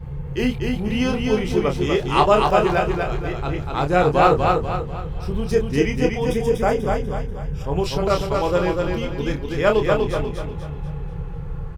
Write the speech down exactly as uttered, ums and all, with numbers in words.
এই কুরিয়ার পরিষেবাকে আবার কাজে লাগাতে আমি হাজার বার বার শুধু যে দেরিতে পৌঁছেছে তাই সমস্যাটার সমাধানের প্রতি ওদের খেয়ালও কেন